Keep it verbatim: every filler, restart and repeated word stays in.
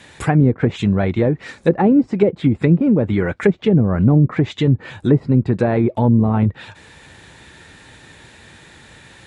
Premier Christian Radio that aims to get you thinking, whether you're a Christian or a non-Christian listening today online.